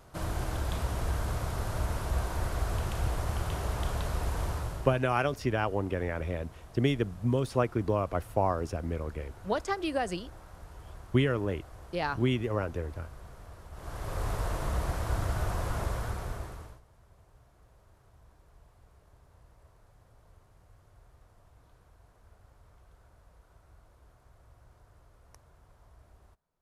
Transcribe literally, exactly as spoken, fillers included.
But no, I don't see that one getting out of hand. To me, the most likely blowout by far is that middle game. What time do you guys eat? We are late. Yeah. We eat around dinner time.